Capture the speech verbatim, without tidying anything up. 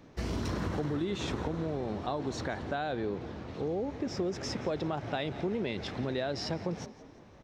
como lixo, como algo descartável, ou pessoas que se pode matar impunemente, como aliás já aconteceu.